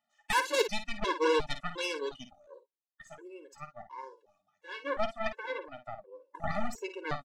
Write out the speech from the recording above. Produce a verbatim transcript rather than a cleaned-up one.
Actually, I do think about Willow differently and Loki. So we didn't even talk about all of them. And I know that's what I thought of when I thought of it. I was thinking of